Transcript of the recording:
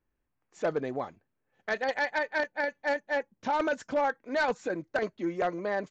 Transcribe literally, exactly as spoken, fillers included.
seventy-one. And, and, and, and, and, and Thomas Clark Nelson, thank you, young man,